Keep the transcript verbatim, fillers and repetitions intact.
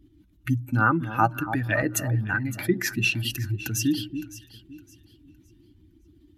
Vietnam hatte bereits eine lange Kriegsgeschichte hinter sich.